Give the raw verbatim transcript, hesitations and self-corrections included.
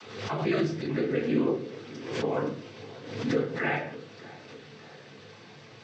appears in the review for the brand.